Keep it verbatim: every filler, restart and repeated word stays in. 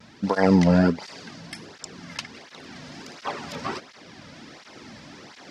Brown Lab.